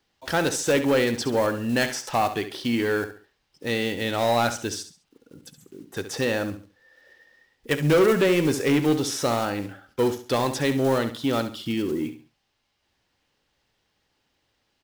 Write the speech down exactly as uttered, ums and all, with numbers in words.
kind of segue into our next topic here, and I'll ask this to Tim. If Notre Dame is able to sign both Dante Moore and Keon Keeley,